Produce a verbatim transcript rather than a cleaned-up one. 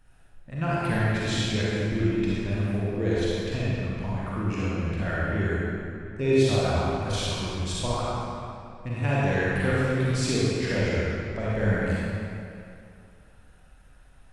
and not caring to subject the beauty to manifold risk attending upon a cruise of an entire year, they had sought out a secluded spot, and had there carefully concealed the treasure by burying it.